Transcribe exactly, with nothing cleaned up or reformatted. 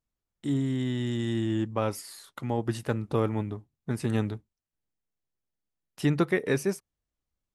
y vas como visitando todo el mundo, enseñando. Siento que ese es